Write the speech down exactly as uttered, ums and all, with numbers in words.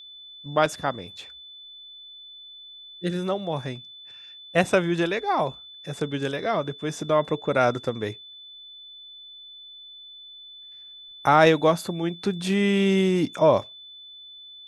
basicamente. Eles não morrem. Essa build é legal. Essa build é legal. Depois você dá uma procurada também. Ah, eu gosto muito de. Ó,